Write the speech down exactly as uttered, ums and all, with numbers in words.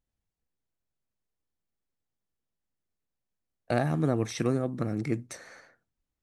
آه يا عم، انا برشلوني ابا عن جد.